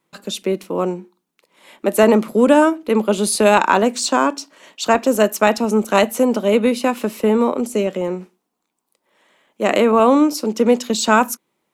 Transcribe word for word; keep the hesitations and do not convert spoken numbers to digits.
gespielt wurden. Mit seinem Bruder, dem Regisseur Alex Chart, schreibt er seit zweitausenddreizehn Drehbücher für Filme und Serien. Ja, Aaron's und Dimitri Charts